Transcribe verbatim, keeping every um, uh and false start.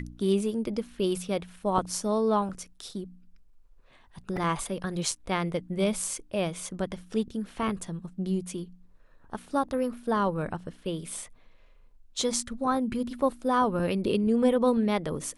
gazing into the face he had fought so long to keep. At last I understand that this is but a fleeting phantom of beauty, a fluttering flower of a face, just one beautiful flower in the innumerable meadows